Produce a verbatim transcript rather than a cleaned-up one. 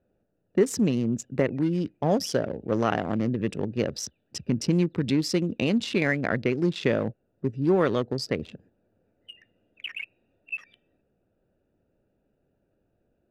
This means that we also rely on individual gifts to continue producing and sharing our daily show with your local station.